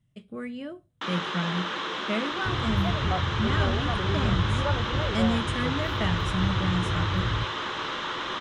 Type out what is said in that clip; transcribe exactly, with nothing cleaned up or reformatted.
Like, were you? They cried. Very well then. Now we can dance. And they turned their backs on the grasshopper.